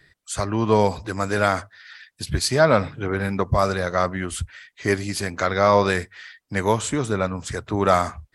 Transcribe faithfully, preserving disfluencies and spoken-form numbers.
Saludo de manera especial al reverendo padre Agabius Gergis, encargado de negocios de la Nunciatura